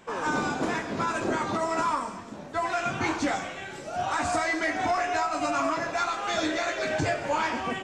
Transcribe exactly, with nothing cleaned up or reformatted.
Back about the drop going on. Don't let them beat you. I saw you make forty dollars on a hundred dollar bill. You got a good tip, boy.